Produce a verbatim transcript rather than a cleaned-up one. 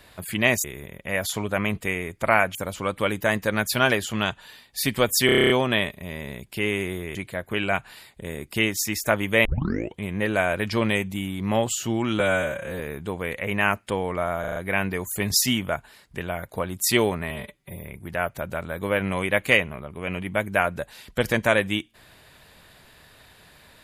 finestre è assolutamente tragica sull'attualità internazionale e su una situazione eh, che è quella eh, che si sta vivendo nella regione di Mosul, eh, dove è in atto la grande offensiva della coalizione eh, guidata dal governo iracheno, dal governo di Baghdad, per tentare di